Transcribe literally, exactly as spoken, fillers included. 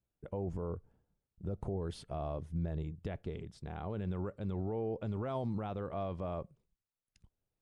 over the course of many decades now, and in the in the role in the realm rather of uh,